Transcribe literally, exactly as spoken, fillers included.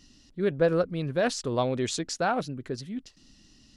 You had better let me invest along with your six thousand, because if you... T